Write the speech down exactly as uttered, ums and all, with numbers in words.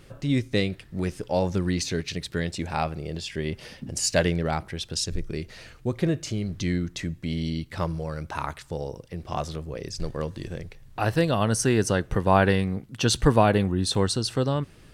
Do you think, with all the research and experience you have in the industry and studying the Raptors specifically, what can a team do to become more impactful in positive ways in the world, do you think? I think honestly it's like providing just providing resources for them.